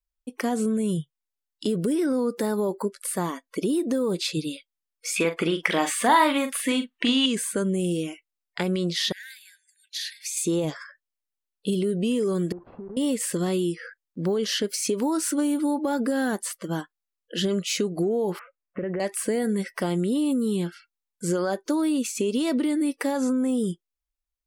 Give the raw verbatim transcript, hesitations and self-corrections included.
казны. И было у того купца три дочери, все три красавицы писаные, а меньшая лучше всех. И любил он дочерей своих больше всего своего богатства, жемчугов, драгоценных каменьев, золотой и серебряной казны.